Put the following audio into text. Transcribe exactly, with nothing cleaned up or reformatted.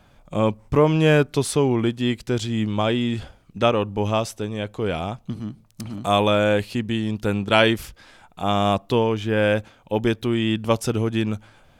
Pro mě to jsou lidi, kteří mají dar od Boha, stejně jako já, mm-hmm. ale chybí jim ten drive a to, že obětují dvacet hodin